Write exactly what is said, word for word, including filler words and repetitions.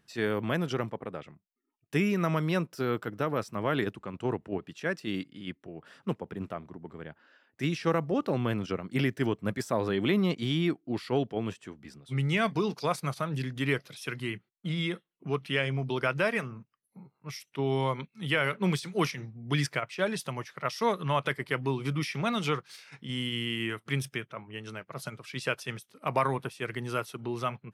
менеджером по продажам. Ты на момент, э, когда вы основали эту контору по печати и по, ну, по принтам, грубо говоря, ты еще работал менеджером или ты вот написал заявление и ушел полностью в бизнес? У меня был классный, на самом деле, директор Сергей. И вот я ему благодарен, что я, ну, мы с ним очень близко общались, там очень хорошо, ну, а так как я был ведущий менеджер, и, в принципе, там, я не знаю, процентов шестьдесят-семьдесят оборота всей организации был замкнут